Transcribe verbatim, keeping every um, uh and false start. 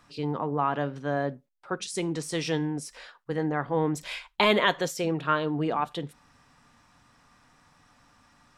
making a lot of the purchasing decisions within their homes. And at the same time, we often